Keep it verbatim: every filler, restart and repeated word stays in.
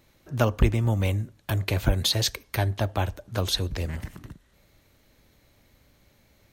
del primer moment en què Francesc canta part del seu tema.